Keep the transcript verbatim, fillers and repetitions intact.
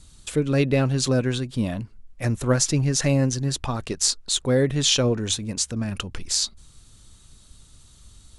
Oxford laid down his letters again, and thrusting his hands in his pockets, squared his shoulders against the mantelpiece.